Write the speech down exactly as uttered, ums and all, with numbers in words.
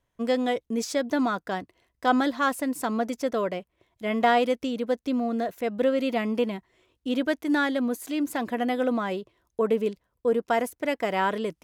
അംഗങ്ങൾ നിശ്ശബ്ദമാക്കാൻ കമൽ ഹാസൻ സമ്മതിച്ചതോടെ രണ്ടായിരത്തിഇരുപത്തിമൂന്ന് ഫെബ്രുവരി രണ്ടിന് ഇരുപത്തിനാല് മുസ്ലിം സംഘടനകളുമായി ഒടുവിൽ ഒരു പരസ്പര കരാറിലെത്തി.